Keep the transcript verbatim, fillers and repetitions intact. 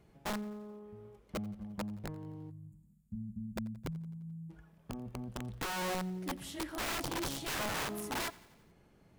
Ty przychodzisz jak